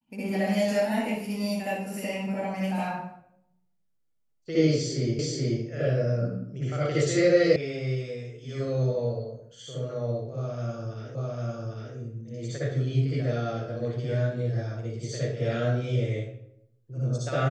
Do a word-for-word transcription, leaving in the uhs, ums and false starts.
Quindi la mia giornata è finita, tu sei ancora a metà. Sì, sì, sì, eh, mi fa piacere che io sono qua, qua in- negli Stati Uniti da, da molti anni, da ventisette anni, e